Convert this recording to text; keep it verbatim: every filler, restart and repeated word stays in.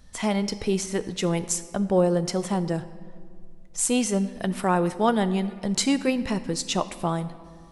Then into pieces at the joints and boil until tender. Season and fry with one onion and two green peppers chopped fine.